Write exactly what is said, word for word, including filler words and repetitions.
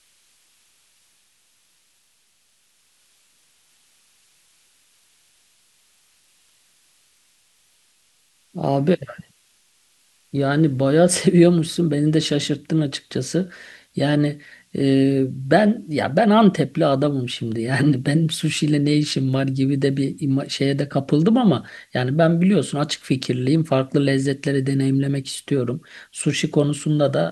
Abi yani bayağı seviyormuşsun. Beni de şaşırttın açıkçası. Yani e, ben ya ben Antepli adamım şimdi. Yani benim sushi ile ne işim var gibi de bir ima- şeye de kapıldım ama yani ben biliyorsun açık fikirliyim. Farklı lezzetleri deneyimlemek istiyorum. Sushi konusunda da